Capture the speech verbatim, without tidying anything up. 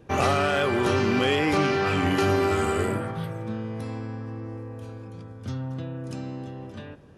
I will make you hurt.